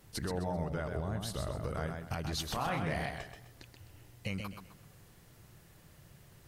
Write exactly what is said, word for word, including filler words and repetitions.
to go along with that lifestyle. But I, I just find that, and